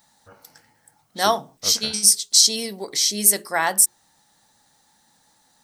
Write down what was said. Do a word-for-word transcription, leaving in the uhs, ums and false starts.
No, so, okay. she's she she's a grad